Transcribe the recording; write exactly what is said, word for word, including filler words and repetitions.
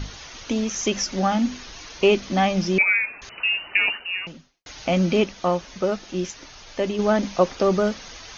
T six one eight nine zero and date of birth is thirty-one October